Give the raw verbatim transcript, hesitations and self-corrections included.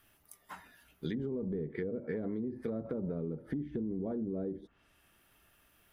L'isola Baker è amministrata dal Fish and Wildlife